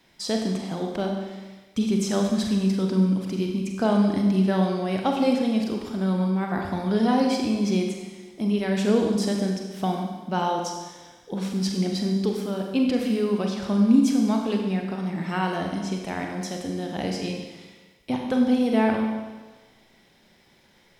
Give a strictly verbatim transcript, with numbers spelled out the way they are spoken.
ontzettend helpen, die dit zelf misschien niet wil doen of die dit niet kan en die wel een mooie aflevering heeft opgenomen, maar waar gewoon ruis in zit en die daar zo ontzettend van baalt. Of misschien hebben ze een toffe interview wat je gewoon niet zo makkelijk meer kan herhalen en zit daar een ontzettende ruis in. Ja, dan ben je daar